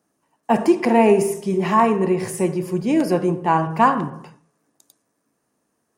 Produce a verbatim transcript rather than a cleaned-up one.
E ti creis ch'il Heinrich seigi fugius ord in tal camp?